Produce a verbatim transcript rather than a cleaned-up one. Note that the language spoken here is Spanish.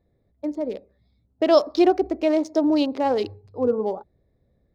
En serio. Pero quiero que te quede esto muy en claro y